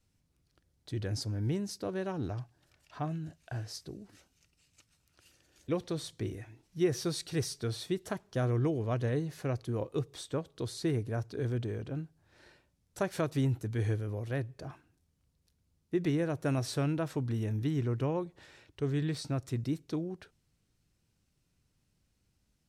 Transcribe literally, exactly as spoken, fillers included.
Ty den som är minst av er alla, han är stor. Låt oss be. Jesus Kristus, vi tackar och lovar dig för att du har uppstått och segrat över döden. Tack för att vi inte behöver vara rädda. Vi ber att denna söndag får bli en vilodag då vi lyssnar till ditt ord